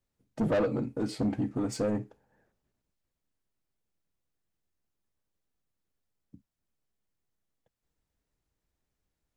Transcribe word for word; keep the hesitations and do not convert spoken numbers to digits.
development, as some people are saying.